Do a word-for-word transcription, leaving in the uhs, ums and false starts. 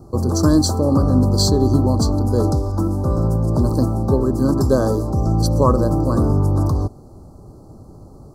But to transform it into the city He wants it to be. And I think what we're doing today is part of that plan.